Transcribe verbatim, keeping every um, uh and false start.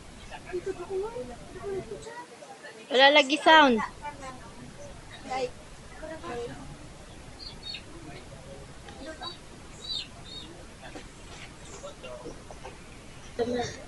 Wala lagi sound. Like.